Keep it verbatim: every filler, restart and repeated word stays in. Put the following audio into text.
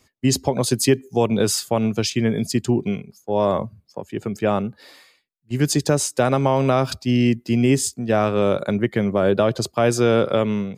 wie es prognostiziert worden ist von verschiedenen Instituten vor, vor vier, fünf Jahren. Wie wird sich das deiner Meinung nach die, die nächsten Jahre entwickeln? Weil dadurch, dass Preise ähm,